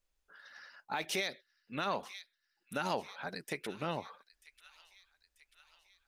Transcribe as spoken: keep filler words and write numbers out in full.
I can't. No. No. I didn't take the no.